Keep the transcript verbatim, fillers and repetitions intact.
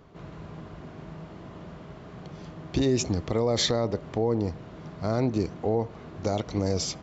песня про лошадок пони анди о даркнесс